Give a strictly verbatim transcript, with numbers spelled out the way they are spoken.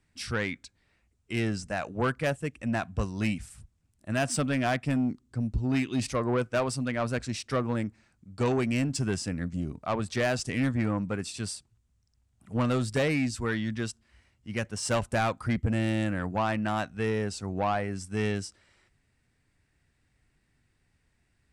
trait is that work ethic and that belief. And that's something I can completely struggle with. That was something I was actually struggling going into this interview. I was jazzed to interview him, but it's just one of those days where you just, you got the self-doubt creeping in, or why not this, or why is this?